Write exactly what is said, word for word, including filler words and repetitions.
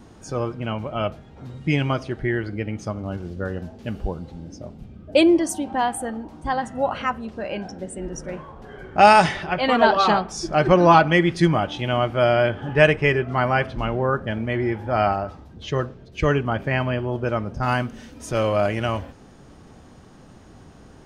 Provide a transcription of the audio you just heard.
So, you know, uh, being amongst your peers and getting something like this is very important to me. So, industry person, tell us, what have you put into this industry? Uh, I've In put a, a nutshell. I put a lot, maybe too much. You know, I've uh, dedicated my life to my work, and maybe uh, short, shorted my family a little bit on the time. So, uh, you know,